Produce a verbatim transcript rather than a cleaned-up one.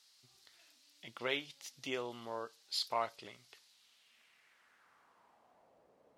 A great deal more sparkling.